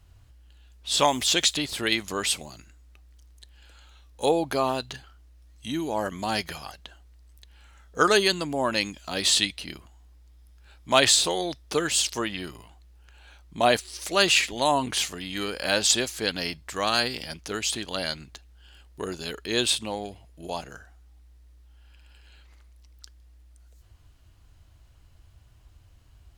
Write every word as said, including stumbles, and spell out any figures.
Psalm sixty-three, verse one. O God, you are my God. Early in the morning I seek you. My soul thirsts for you. My flesh longs for you as if in a dry and thirsty land where there is no water.